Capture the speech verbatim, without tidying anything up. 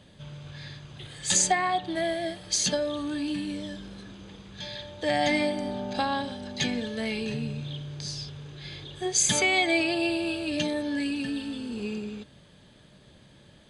Sadness so real that it populates the city and leaves.